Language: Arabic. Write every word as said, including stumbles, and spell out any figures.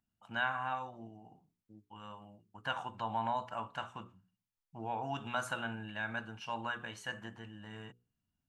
تقنعها و... و... وتاخد ضمانات او تاخد وعود مثلا للعماد ان شاء الله يبقى يسدد